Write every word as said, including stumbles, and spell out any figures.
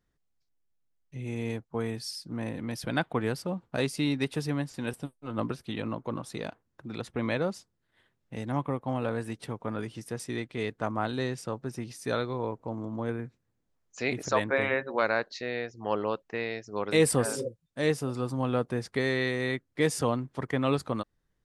Eh, pues me, me suena curioso. Ahí sí, de hecho sí mencionaste los nombres que yo no conocía de los primeros. Eh, no me acuerdo cómo lo habías dicho cuando dijiste así de que tamales o pues dijiste algo como muy Sí, diferente. sopes, guaraches, molotes, gorditas. Esos, esos, los molotes, ¿qué, qué son? Porque no los conozco.